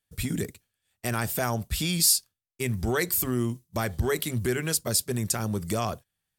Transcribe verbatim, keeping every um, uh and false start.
therapeutic. And I found peace in breakthrough by breaking bitterness, by spending time with God.